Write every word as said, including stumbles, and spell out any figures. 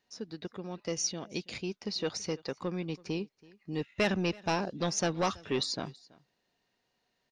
de documentation écrite sur cette communauté ne permet pas d'en savoir plus.